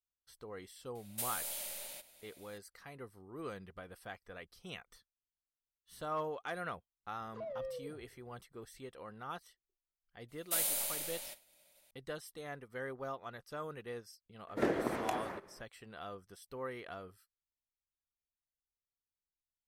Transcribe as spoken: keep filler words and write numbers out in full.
story so much, it was kind of ruined by the fact that I can't. So, I don't know. Um, up to you if you want to go see it or not. I did like it quite a bit. It does stand very well on its own. It is, you know, a very solid section of the story of